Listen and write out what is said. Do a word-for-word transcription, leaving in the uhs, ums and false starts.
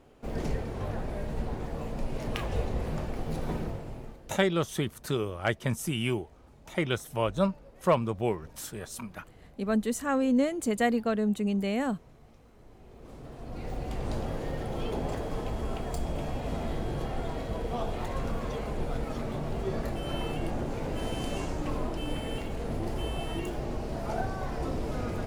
Taylor Swift, I Can See You, Taylor's version from the Vault였습니다. 이번 주 사 위는 제자리 걸음 중인데요.